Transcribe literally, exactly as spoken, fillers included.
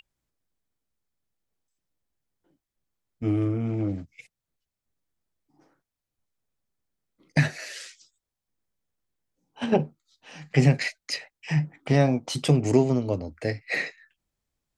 음, 그냥, 그냥 뒤쪽 물어보는 건 어때?